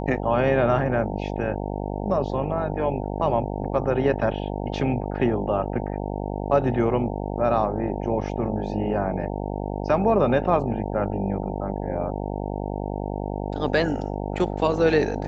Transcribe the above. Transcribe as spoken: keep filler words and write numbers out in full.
Aynen aynen işte. Ondan sonra diyorum tamam bu kadarı yeter. İçim kıyıldı artık. Hadi diyorum ver abi coştur müziği yani. Sen bu arada ne tarz müzikler dinliyordun kanka ya? Ama ben çok fazla öyle